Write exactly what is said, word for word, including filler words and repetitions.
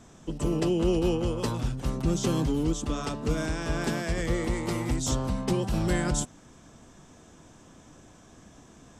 Passando os papéis, documentos.